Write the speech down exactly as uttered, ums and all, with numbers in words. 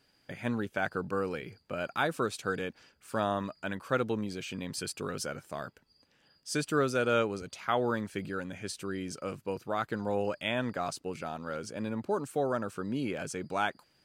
Henry Thacker Burleigh, but I first heard it from an incredible musician named Sister Rosetta Tharpe. Sister Rosetta was a towering figure in the histories of both rock and roll and gospel genres, and an important forerunner for me as a black